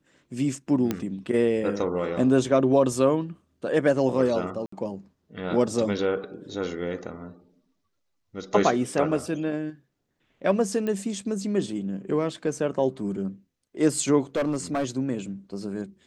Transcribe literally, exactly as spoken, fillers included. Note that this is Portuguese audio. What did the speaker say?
vive por último, que é anda a jogar o Warzone, é Battle Royale, tal qual. Yeah, Warzone. Mas já, já joguei também. Mas depois, Opa, isso é uma cena. É uma cena fixe, mas imagina, eu acho que a certa altura esse jogo torna-se mais do mesmo, estás a ver?